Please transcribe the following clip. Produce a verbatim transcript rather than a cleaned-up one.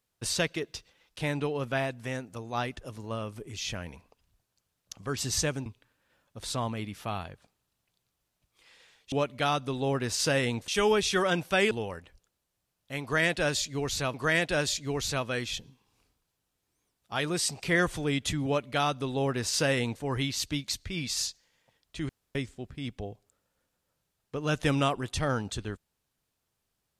The second candle of Advent, the light of love is shining. Verses seven of Psalm eighty-five. What God the Lord is saying, show us your unfailing Lord, and grant us your sal- grant us your salvation. I listen carefully to what God the Lord is saying, for he speaks peace to his faithful people, but let them not return to their